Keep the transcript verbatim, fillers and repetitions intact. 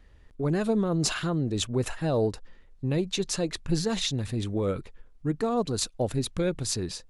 Whenever man's hand is withheld, nature takes possession of his work, regardless of his purposes.